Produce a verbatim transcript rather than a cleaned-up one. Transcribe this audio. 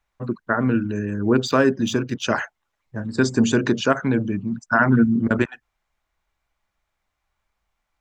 برضه كنت عامل آه، ويب سايت لشركة شحن، يعني سيستم شركة شحن بتتعامل ما بين.